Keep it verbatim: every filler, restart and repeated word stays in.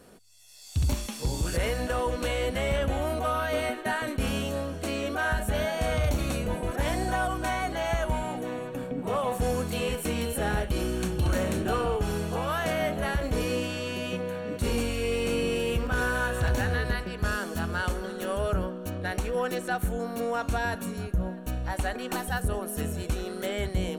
Ulendo umene ungoyenda ndi mtima zedi, ulendo umene ungofutitsitsadi, ulendo ungoyenda ndi mtima. Satana nandimanga maunyoro, nandionesa fumu wapatiko, azandipasa zonse zili mene